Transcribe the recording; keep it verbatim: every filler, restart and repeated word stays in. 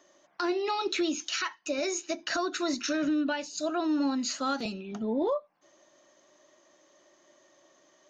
Unknown to his captors, the coach was driven by Solomon's father-in-law.